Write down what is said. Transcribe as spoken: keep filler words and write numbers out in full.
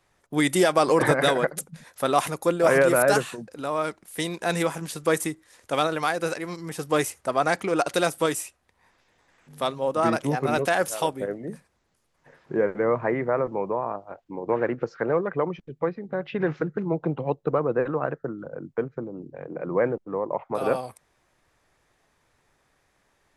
ويضيع بقى الاوردر دوت. فلو احنا كل واحد ايوه انا عارف. يفتح اللي هو فين انهي واحد مش سبايسي، طب انا اللي معايا ده تقريبا مش سبايسي، طب انا اكله لا طلع سبايسي. فالموضوع انا بيتوه في يعني انا النص تعب فعلا، صحابي. فاهمني؟ يعني هو حقيقي فعلا الموضوع الموضوع غريب. بس خليني اقول لك، لو مش سبايسي انت هتشيل الفلفل، ممكن تحط بقى بداله، عارف ال- الفلفل ال- الالوان اللي هو الاحمر ده. اه